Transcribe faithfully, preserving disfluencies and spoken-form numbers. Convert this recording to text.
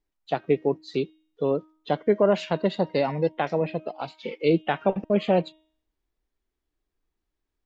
চাকরি করছি। তো চাকরি করার সাথে সাথে আমাদের টাকা পয়সা তো আসছে, এই টাকা পয়সা